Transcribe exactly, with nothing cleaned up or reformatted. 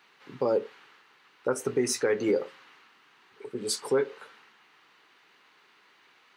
but that's the basic idea. If we just click,